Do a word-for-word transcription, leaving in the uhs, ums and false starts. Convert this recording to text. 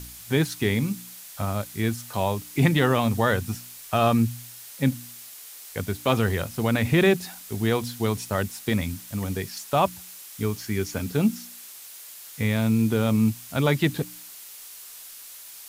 this game uh, is called, in your own words, um, in, got this buzzer here. So when I hit it, the wheels will start spinning. And when they stop, you'll see a sentence. And um, I'd like you to